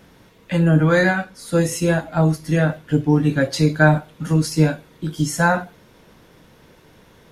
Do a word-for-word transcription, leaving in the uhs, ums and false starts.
En Noruega, Suecia, Austria, República Checa, Rusia y quizá